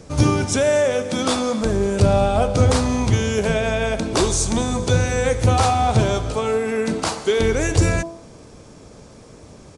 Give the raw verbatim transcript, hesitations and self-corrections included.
तुझे दिल मेरा तंग है, हुस्न देखा है पर तेरे